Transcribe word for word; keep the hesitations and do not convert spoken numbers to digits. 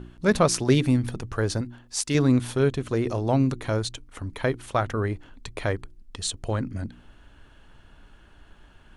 Let us leave him for the present, stealing furtively along the coast from Cape Flattery to Cape Disappointment.